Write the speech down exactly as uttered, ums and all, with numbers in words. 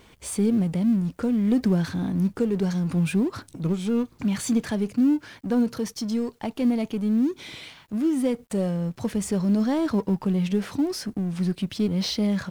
c'est Madame Nicole Ledouarin. Nicole Ledouarin, bonjour. Bonjour. Merci d'être avec nous dans notre studio à Canal Académie. Vous êtes euh, professeur honoraire au Collège de France, où vous occupiez la chaire